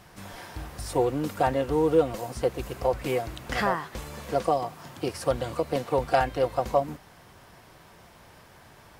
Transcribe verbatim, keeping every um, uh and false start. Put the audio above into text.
ศูนย์การเรียนรู้เรื่องของเศรษฐกิจพอเพียงนะครับแล้วก็อีกส่วนหนึ่งก็เป็นโครงการเตรียมความพร้อม